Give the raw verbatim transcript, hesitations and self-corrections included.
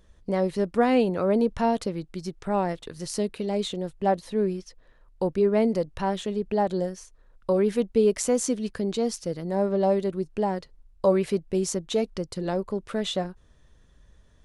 Now, if the brain or any part of it be deprived of the circulation of blood through it, or be rendered partially bloodless, or if it be excessively congested and overloaded with blood, or if it be subjected to local pressure,